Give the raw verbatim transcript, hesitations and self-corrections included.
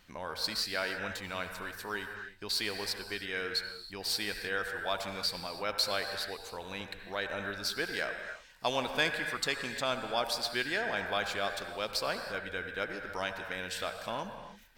or C C I E one two nine three three. You'll see a list of videos. You'll see it there. If you're watching this on my website, just look for a link right under this video. I want to thank you for taking the time to watch this video. I invite you out to the website, w w w dot the bryant advantage dot com.